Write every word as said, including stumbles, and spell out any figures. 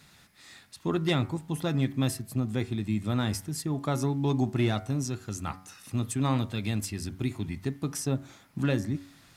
Според Дянков, последният месец на две хиляди и дванадесета се е оказал благоприятен за хазната. В Националната агенция за приходите пък са влезли